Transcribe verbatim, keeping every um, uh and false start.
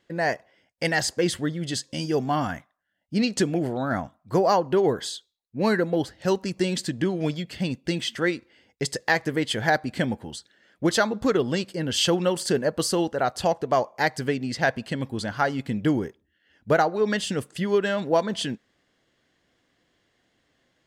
in that in that space where you just in your mind. You need to move around. Go outdoors. One of the most healthy things to do when you can't think straight is to activate your happy chemicals, which I'm going to put a link in the show notes to an episode that I talked about activating these happy chemicals and how you can do it. But I will mention a few of them. Well, I mentioned